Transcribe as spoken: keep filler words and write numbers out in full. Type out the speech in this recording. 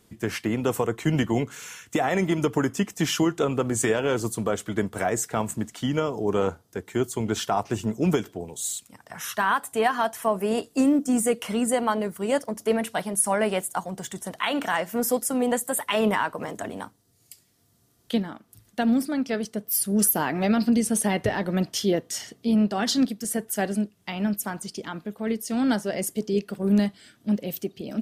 stehen da vor der Kündigung. Die einen geben der Politik die Schuld an der Misere, also zum Beispiel dem Preiskampf mit China oder der Kürzung des staatlichen Umweltbonus. Ja, der Staat, der hat V W in diese Krise manövriert und dementsprechend soll er jetzt auch unterstützend eingreifen. So zumindest das eine Argument, Alina. Genau. Da muss man, glaube ich, dazu sagen, wenn man von dieser Seite argumentiert. In Deutschland gibt es seit zweitausendeinundzwanzig die Ampelkoalition, also S P D, Grüne und F D P. Und